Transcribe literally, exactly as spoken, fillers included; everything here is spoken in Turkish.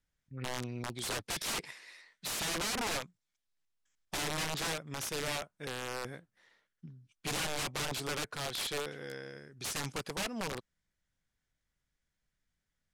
Hmm, güzel. Peki şey var mı? Almanca mesela e, bilen yabancılara karşı e, bir sempati var mı orada?